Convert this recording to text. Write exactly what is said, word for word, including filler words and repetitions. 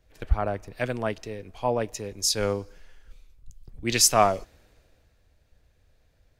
the product, and Evan liked it, and Paul liked it, and so we just thought,